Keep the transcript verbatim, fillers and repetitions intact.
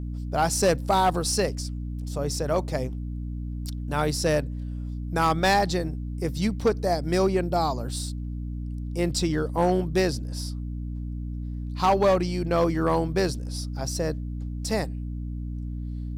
that I said five or six. So he said, okay. Now he said, now imagine if you put that million dollars into your own business. How well do you know your own business? I said ten.